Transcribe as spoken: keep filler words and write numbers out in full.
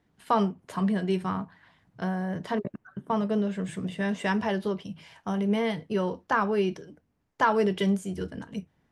放藏品的地方，呃，它里面放的更多是什么学院学院派的作品，呃，里面有大卫的大卫的真迹就在那里。